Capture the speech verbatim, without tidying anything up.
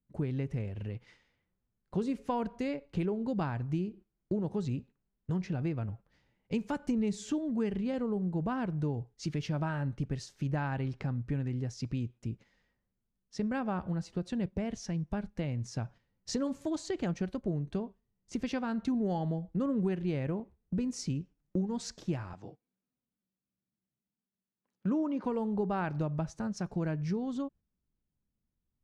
quelle terre. Così forte che i Longobardi, uno così, non ce l'avevano. E infatti nessun guerriero longobardo si fece avanti per sfidare il campione degli Assipitti. Sembrava una situazione persa in partenza, se non fosse che a un certo punto si fece avanti un uomo, non un guerriero, bensì uno schiavo. L'unico longobardo abbastanza coraggioso